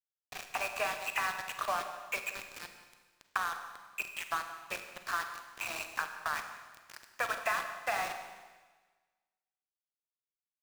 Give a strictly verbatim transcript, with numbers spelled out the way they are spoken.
En ik denk die avondkort is written on each one based upon paying upfront. So with that said,